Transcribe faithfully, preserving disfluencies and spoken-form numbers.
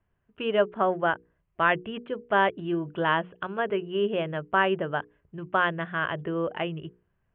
ꯄꯤꯔꯐꯥꯎꯕ party ꯆꯨꯞꯄ U glass ꯑꯃꯗꯒꯤ ꯍꯦꯟꯅ ꯄꯥꯏꯗꯕ ꯅꯨꯄꯥ ꯅꯍꯥ ꯑꯗꯨ ꯑꯩꯅ